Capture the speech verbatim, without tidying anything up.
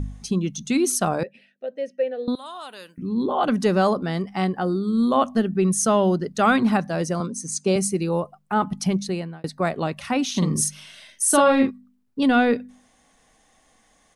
continue to do so. But there's been a lot of lot of development and a lot that have been sold that don't have those elements of scarcity or aren't potentially in those great locations. Mm. So, you know,